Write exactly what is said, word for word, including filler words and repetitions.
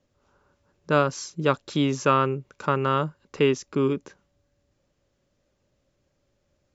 does Yakizakana taste good